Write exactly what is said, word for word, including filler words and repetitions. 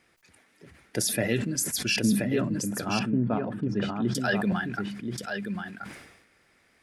Das Verhältnis zwischen ihr und dem Grafen war offensichtlich allgemein.